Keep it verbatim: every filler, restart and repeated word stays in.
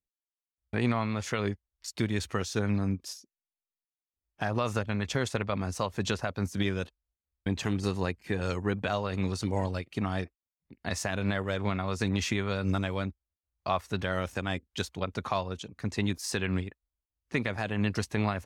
you know, I'm a fairly studious person, and I love that. And I cherish that about myself. It just happens to be that in terms of like uh, rebelling, was more like, you know, I, I sat and I read when I was in yeshiva, and then I went off the derech and I just went to college and continued to sit and read. I think I've had an interesting life.